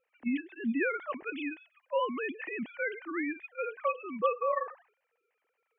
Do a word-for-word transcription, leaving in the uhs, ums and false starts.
These Indian companies all maintain factories at Cox's Bazar.